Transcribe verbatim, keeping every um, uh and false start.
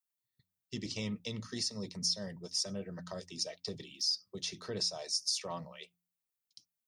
He became increasingly concerned with Senator McCarthy's activities, which he criticized strongly.